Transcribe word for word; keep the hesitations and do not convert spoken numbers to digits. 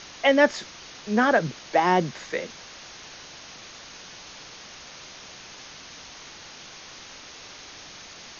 And that's not a bad thing.